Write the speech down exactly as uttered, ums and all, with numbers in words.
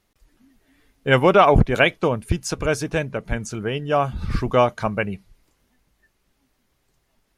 Er wurde auch Direktor und Vizepräsident der Pennsylvania Sugar Company.